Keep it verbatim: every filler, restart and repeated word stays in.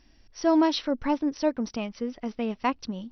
So much for present circumstances as they affect me.